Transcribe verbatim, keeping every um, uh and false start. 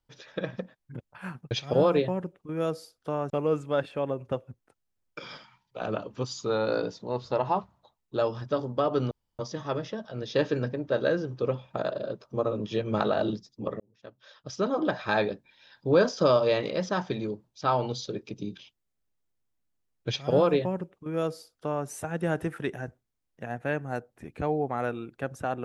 مش حوار اه يعني. برضه يا اسطى، خلاص بقى الشغل انطفت. لا لا، بص آه، اسمه إيه بصراحة، لو هتاخد بقى بالنصيحة يا باشا، أنا شايف إنك أنت لازم تروح آه، تتمرن جيم على الأقل، تتمرن مش عارف. أصل أنا أقول لك حاجة، هو يسطا يعني إيه ساعة في اليوم، ساعة ونص بالكتير، مش حوار اه يعني. برضه يا اسطى، الساعة دي هتفرق، هت يعني فاهم، هتكوم على الكام ساعة